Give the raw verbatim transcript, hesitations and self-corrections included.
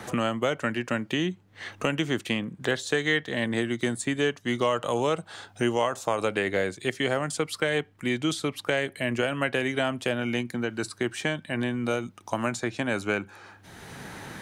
November twenty twenty, twenty fifteen. Let's check it, and here you can see that we got our reward for the day, guys. If you haven't subscribed, please do subscribe and join my Telegram channel, link in the description and in the comment section as well.